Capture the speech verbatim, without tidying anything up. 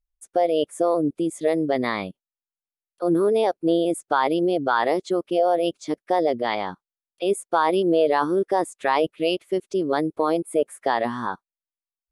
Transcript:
पर एक सौ उनतीस रन बनाए। उन्होंने अपनी इस पारी में बारह चौके और एक छक्का लगाया। इस पारी में राहुल का स्ट्राइक रेट इक्यावन पॉइंट छह का रहा।